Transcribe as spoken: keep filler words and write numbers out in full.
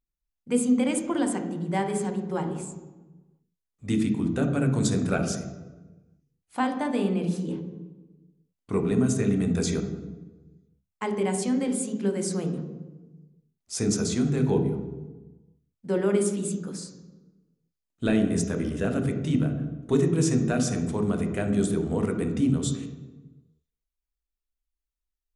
Desinterés por las actividades habituales. Dificultad para concentrarse. Falta de energía. Problemas de alimentación. Alteración del ciclo de sueño. Sensación de agobio. Dolores físicos. La inestabilidad afectiva puede presentarse en forma de cambios de humor repentinos